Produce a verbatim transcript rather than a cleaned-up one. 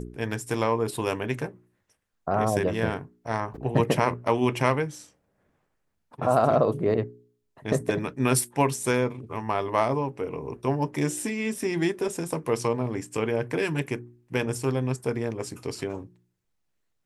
en este lado de Sudamérica, que Ah, ya sé. sería a Hugo Chá- a Hugo Chávez. Ah, Este, ok. este, no, no es por ser malvado, pero como que sí, si evitas a esa persona en la historia, créeme que Venezuela no estaría en la situación